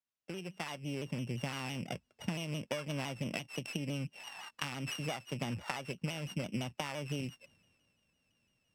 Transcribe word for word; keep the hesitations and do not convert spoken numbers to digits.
three to five years in design, uh, planning, organizing, executing. Um, she's also done project management, methodologies,